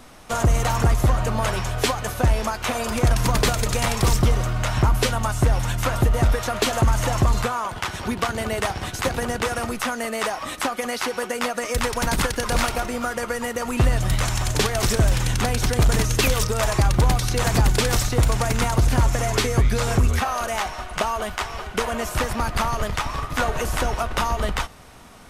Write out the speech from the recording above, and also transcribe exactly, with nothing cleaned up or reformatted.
I'm like fuck the money, fuck the fame. I came here to fuck up the game, go get it. I'm feeling myself, fresh to death, bitch, I'm killing myself, I'm gone. We burning it up, step in the building, we turning it up. Talking that shit, but they never admit when I sit to the mic, I be murdering it and we living real good. Mainstream, but it's still good. I got raw shit, I got real shit, but right now it's time for that feel good. We call that ballin', doing this is my calling. Flow is so appalling.